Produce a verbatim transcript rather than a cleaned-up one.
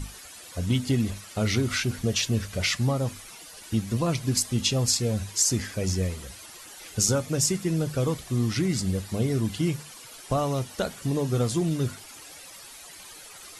обитель оживших ночных кошмаров, и дважды встречался с их хозяином. За относительно короткую жизнь от моей руки пало так много разумных